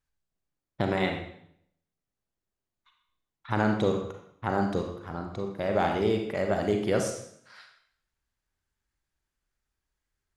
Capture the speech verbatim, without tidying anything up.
تمام. حنان ترك، حنان ترك، حنان ترك، عيب عليك، عيب عليك يا اسطى.